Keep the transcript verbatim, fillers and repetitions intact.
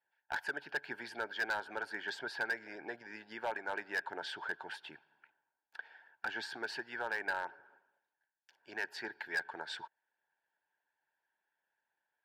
A chceme ti taky vyznať, že nás mrzí, že sme sa niekdy, niekdy dívali na lidi ako na suché kosti. A že sme sa dívali aj na iné cirkvi ako na suché.